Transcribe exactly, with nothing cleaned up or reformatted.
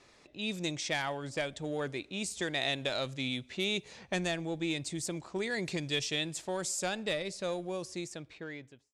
Evening showers out toward the eastern end of the U P, and then we'll be into some clearing conditions for Sunday, so we'll see some periods of